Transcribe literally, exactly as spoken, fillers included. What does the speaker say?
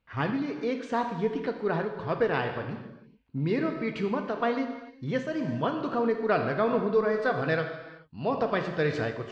हामीले एकसाथ यतिका कुराहरू खपेर आए पनि मेरो पिठ्युमा तपाईँले यसरी मन दुखाउने कुरा लगाउनु हुँदो रहेछ भनेर म तपाईँसित रिसाएको छु।